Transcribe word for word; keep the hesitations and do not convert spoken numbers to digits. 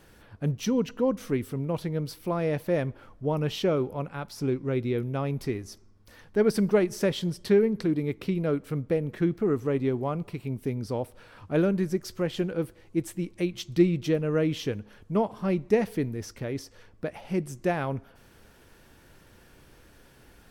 And George Godfrey from Nottingham's Fly F M won a show on Absolute Radio nineties. There were some great sessions too, including a keynote from Ben Cooper of Radio one kicking things off. I learned his expression of it's the H D generation, not high def in this case, but heads down.